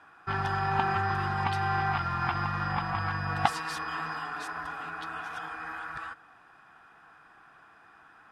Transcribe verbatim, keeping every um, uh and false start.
This is my lowest point of vulnerability.